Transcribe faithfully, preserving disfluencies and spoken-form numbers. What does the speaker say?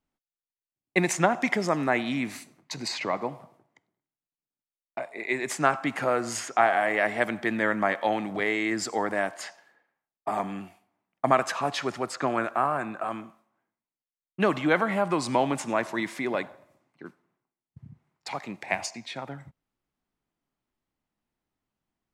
And it's not because I'm naive to the struggle. It's not because I, I haven't been there in my own ways or that um, I'm out of touch with what's going on. Um, no, do you ever have those moments in life where you feel like you're talking past each other?